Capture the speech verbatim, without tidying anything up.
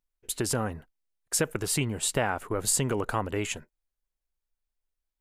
design, except for the senior staff who have a single accommodation.